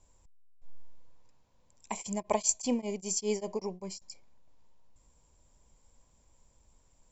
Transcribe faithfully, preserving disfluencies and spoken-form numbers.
афина прости моих детей за грубость